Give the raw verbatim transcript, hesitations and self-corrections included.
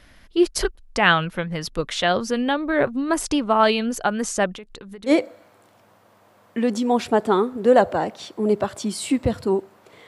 He took down from his bookshelves a number of musty volumes on the subject of the... Et le dimanche matin de la Pâque, on est parti super tôt.